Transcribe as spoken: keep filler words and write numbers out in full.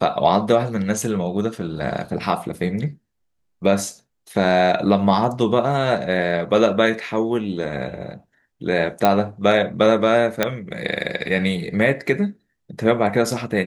ف... وعض واحد من الناس اللي موجودة في ال- في الحفلة، فاهمني؟ بس فلما عضه بقى، آه، بدأ بقى يتحول، آه، لبتاع ده بقى، بدأ بقى فاهم، آه، يعني مات كده. انت فاهم؟ بعد كده صحى تاني.